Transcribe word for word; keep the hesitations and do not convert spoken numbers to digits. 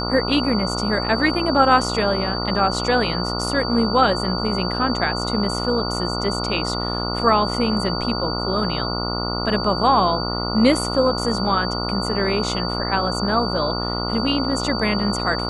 Her eagerness to hear everything about Australia and Australians certainly was in pleasing contrast to Miss Phillips's distaste for all things and people colonial. But above all, Miss Phillips's want of consideration for Alice Melville had weaned Mister Brandon's heart